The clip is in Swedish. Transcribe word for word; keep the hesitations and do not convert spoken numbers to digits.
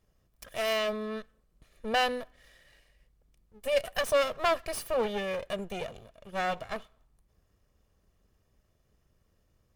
Um, men det, alltså Marcus får ju en del röda.